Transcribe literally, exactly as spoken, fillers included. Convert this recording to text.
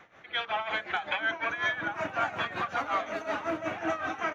কেউ দাঁড়াবেন না, দয়া করে রাস্তার